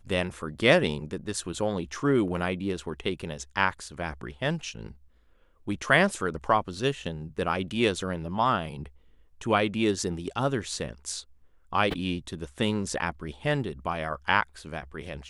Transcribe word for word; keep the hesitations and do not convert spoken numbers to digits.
then forgetting that this was only true when ideas were taken as acts of apprehension, we transfer the proposition that ideas are in the mind to ideas in the other sense, that is to the things apprehended by our acts of apprehension.